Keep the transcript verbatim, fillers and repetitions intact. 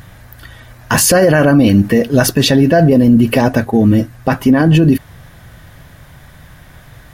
Assai raramente la specialità viene indicata come "pattinaggio di